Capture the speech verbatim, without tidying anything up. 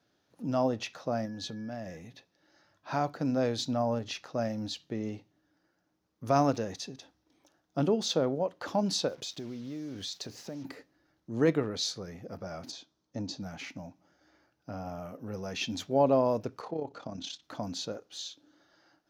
knowledge claims are made, how can those knowledge claims be validated? And also, what concepts do we use to think rigorously about international uh, relations? What are the core con- concepts